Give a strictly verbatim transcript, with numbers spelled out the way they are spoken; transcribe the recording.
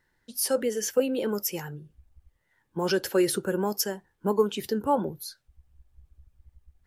Idź sobie ze swoimi emocjami. Może twoje supermoce mogą ci w tym pomóc.